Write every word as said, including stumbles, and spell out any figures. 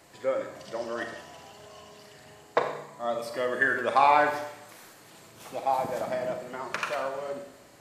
He's done it. Don't drink it. All right, let's go over here to the hive. The hive that I had up in Mountain Firewood.